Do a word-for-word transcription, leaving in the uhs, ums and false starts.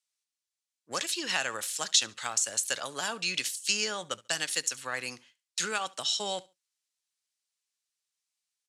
What if you had a reflection process that allowed you to feel the benefits of writing throughout the whole